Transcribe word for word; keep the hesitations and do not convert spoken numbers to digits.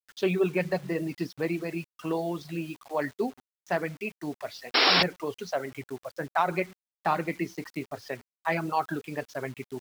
So you will get that then it is very, very closely equal to seventy-two percent, somewhere close to seventy-two percent. Target, target is sixty percent. I am not looking at seventy-two.